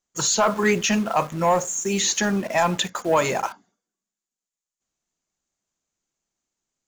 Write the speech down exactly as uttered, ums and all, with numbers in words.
the subregion of northeastern Antioquia.